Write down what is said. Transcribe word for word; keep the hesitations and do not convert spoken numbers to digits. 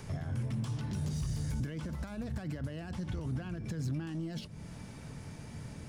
دريت الطالقة قبيات أغدان التزمانيش